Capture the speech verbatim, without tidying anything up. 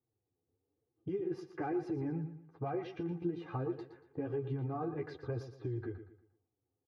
Hier ist Geisingen zweistündlich Halt der Regional-Express-Züge.